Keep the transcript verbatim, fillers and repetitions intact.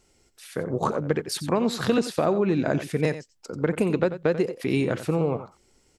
في وخ... بر- سوبرانوس خلص في اول الالفينات، بريكنج باد بادئ في ايه ألفين